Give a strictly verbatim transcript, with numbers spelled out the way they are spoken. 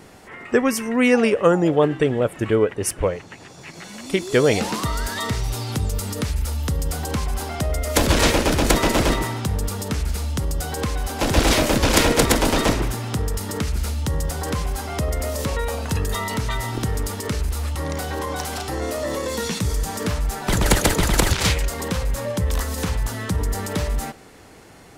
There was really only one thing left to do at this point. Keep doing it.